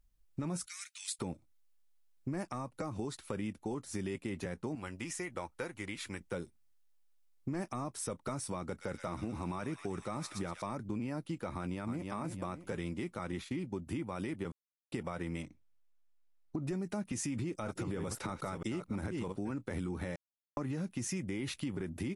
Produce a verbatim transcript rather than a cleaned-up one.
नमस्कार दोस्तों, मैं आपका होस्ट फरीदकोट जिले के जैतो मंडी से डॉक्टर गिरीश मित्तल। मैं आप सबका स्वागत करता हूं हमारे पॉडकास्ट व्यापार दुनिया की कहानियां में। आज बात करेंगे कार्यशील बुद्धि वाले व्यवसाय के बारे में। उद्यमिता किसी भी अर्थव्यवस्था का एक महत्वपूर्ण पहलू है और यह किसी देश की वृद्धि